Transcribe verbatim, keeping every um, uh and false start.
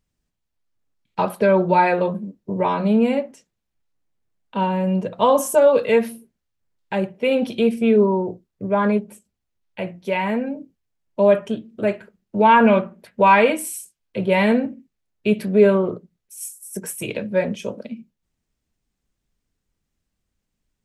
after a while of running it. And also, if I think if you run it again, or like one or twice again, it will succeed eventually.